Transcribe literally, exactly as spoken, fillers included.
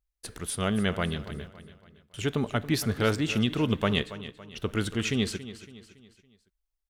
с пропорциональными оппонентами. С учетом описанных различий нетрудно понять, что при заключении